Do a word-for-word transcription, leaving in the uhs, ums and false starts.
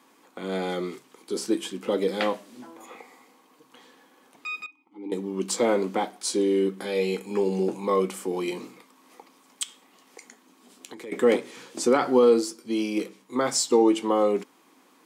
um, just literally plug it out, and then it will return back to a normal mode for you. Okay, great. So that was the mass storage mode.